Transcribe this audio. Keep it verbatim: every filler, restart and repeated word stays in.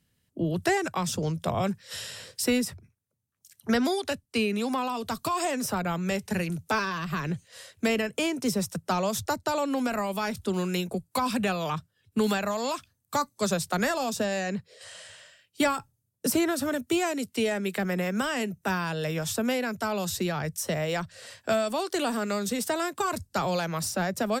uuteen asuntoon. Siis me muutettiin jumalauta kahdensadan metrin päähän meidän entisestä talosta. Talon numero on vaihtunut niin kuin kahdella numerolla, kakkosesta neloseen. Ja siinä on semmoinen pieni tie, mikä menee mäen päälle, jossa meidän talo sijaitsee. Ja ö, Voltillahan on siis tällainen kartta olemassa, että sä voit